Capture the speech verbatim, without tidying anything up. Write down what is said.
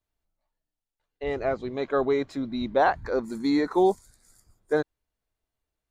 And as we make our way to the back of the vehicle,